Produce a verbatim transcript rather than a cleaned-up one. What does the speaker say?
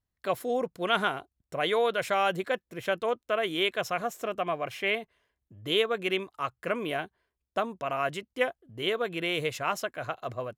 कपूर् पुनः त्रयोदशाधिकत्रिशतोत्तरएकसहस्रतमवर्षे देवगिरिम् आक्रम्य तं पराजित्य देवगिरेः शासकः अभवत्।